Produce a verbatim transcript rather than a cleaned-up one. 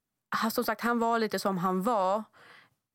som sagt, han var lite som han var.